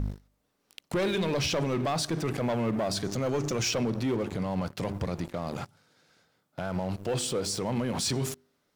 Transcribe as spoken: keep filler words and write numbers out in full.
Quelli non lasciavano il basket perché amavano il basket, noi a volte lasciamo Dio perché no, ma è troppo radicale. Eh, ma non posso essere, mamma mia, ma si può